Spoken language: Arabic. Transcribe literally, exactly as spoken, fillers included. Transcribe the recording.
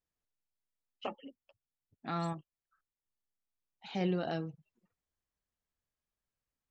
شوكليت. اه، حلو قوي.